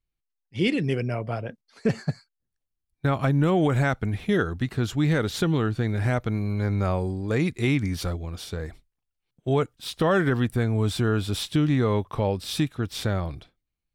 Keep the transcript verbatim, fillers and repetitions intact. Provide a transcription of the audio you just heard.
He didn't even know about it. Now, I know what happened here because we had a similar thing that happened in the late eighties, I want to say. What started everything was there was a studio called Secret Sound.